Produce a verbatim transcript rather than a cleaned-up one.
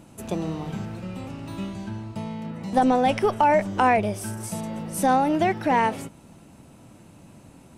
anymore. The Maleku art artists selling their crafts